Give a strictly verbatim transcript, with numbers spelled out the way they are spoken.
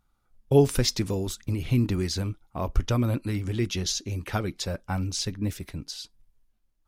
All festivals in Hinduism are predominantly religious in character and significance.